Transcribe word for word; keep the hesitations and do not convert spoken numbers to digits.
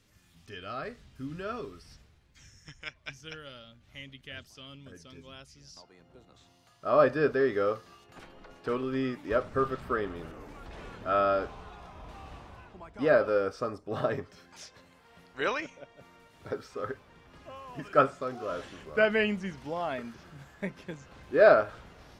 Did I? Who knows? Is there a handicapped son with I sunglasses? I'll be in business. Oh, I did. There you go. Totally, yep, perfect framing. Uh, yeah, the son's blind. Really? I'm sorry. He's got sunglasses on. That means he's blind. Yeah.